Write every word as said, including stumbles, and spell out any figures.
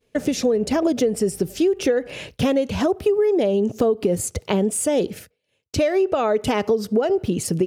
artificial intelligence is the future, can it help you remain focused and safe? Terry Barr tackles one piece of the